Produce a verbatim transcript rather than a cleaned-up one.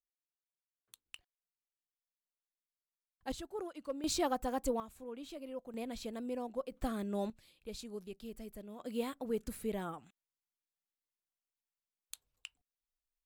Cukuru ikumi cia gatagati wa bururi ciagĩrĩirwo kũneana ciana mĩrongo ĩtano iria cigũthiĩ kĩhĩtahĩtano gĩa gwĩtubĩra.